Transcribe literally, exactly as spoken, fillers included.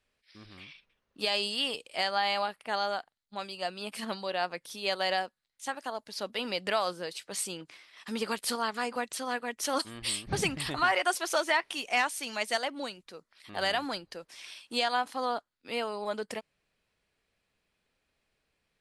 Uhum. E aí, ela é uma, aquela, uma amiga minha que ela morava aqui, ela era, sabe aquela pessoa bem medrosa? Tipo assim, amiga, guarda o celular, vai, guarda o celular, guarda o celular. Uhum. Tipo assim, a maioria das pessoas é aqui, é assim, mas ela é muito. Ela era Uhum. muito. E ela falou, meu, eu ando